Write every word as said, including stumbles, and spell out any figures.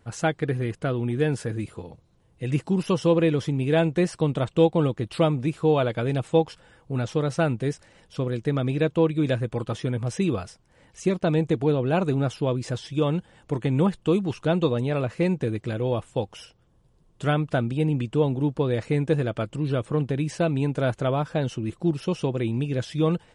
masacres de estadounidenses, dijo. El discurso sobre los inmigrantes contrastó con lo que Trump dijo a la cadena Fox unas horas antes sobre el tema migratorio y las deportaciones masivas. Ciertamente puedo hablar de una suavización porque no estoy buscando dañar a la gente, declaró a Fox. Trump también invitó a un grupo de agentes de la patrulla fronteriza mientras trabaja en su discurso sobre inmigración